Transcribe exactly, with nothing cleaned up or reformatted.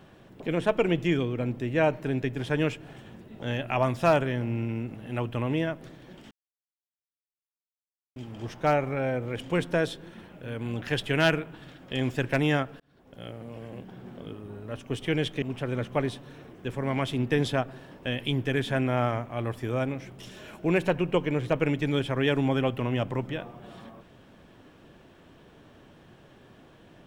que nos ha permitido durante ya treinta y tres años eh, avanzar en, en autonomía, buscar eh, respuestas, eh, gestionar en cercanía eh, las cuestiones que muchas de las cuales de forma más intensa eh, interesan a, a los ciudadanos. Un estatuto que nos está permitiendo desarrollar un modelo de autonomía propia,